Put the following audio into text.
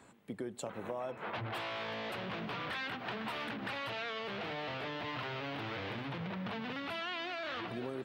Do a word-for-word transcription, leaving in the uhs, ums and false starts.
be good type of vibe. You want